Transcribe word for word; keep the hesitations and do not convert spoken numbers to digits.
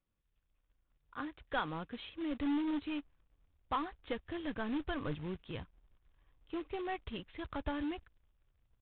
آج کاماکشی میڈم نے مجھے پانچ چکر لگانے پر مجبور کیا کیونکہ میں ٹھیک سے قطار میں